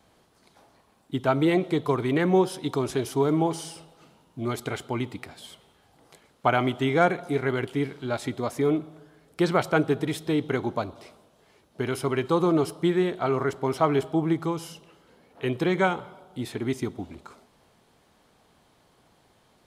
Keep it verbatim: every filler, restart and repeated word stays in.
Y también que coordinemos y consensuemos nuestras políticas para mitigar y revertir la situación, que es bastante triste y preocupante, pero sobre todo nos pide a los responsables públicos entrega y servicio público.